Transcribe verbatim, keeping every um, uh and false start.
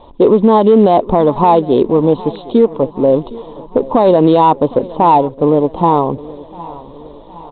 It was not in that part of Highgate where Missus Steerforth lived, but quite on the opposite side of the little town.